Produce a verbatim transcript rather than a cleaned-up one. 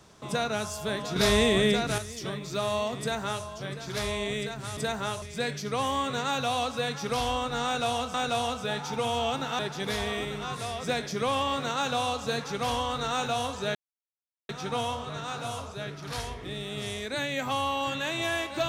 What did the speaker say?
تر از فکری چون ذات حق فکری تحق ذکران علا ذکران علا علا ذکران فکری ذکران علا ذکران علا ذکران علا ذکران ریحانه